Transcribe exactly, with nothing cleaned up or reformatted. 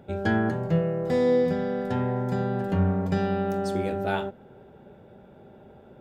So we get that.